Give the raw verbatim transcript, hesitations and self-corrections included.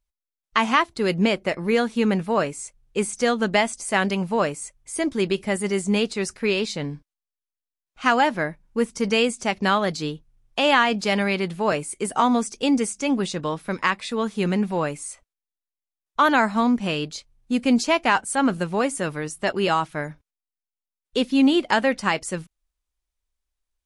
I have to admit that real human voice is still the best-sounding voice, simply because it is nature's creation. However, with today's technology, A I-generated voice is almost indistinguishable from actual human voice. On our homepage, you can check out some of the voiceovers that we offer. If you need other types of